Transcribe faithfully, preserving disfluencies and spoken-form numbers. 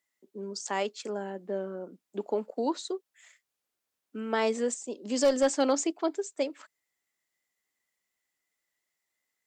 no site lá da, do concurso, mas assim, visualização eu não sei quantos tem.